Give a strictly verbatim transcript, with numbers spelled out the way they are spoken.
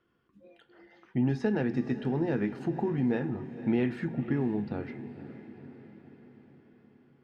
Une scène avait été tournée avec Foucault lui-même, mais elle fut coupée au montage.